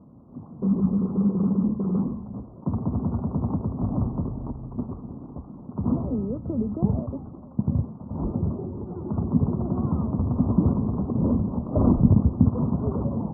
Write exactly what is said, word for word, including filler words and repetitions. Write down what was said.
Hey, you're pretty good.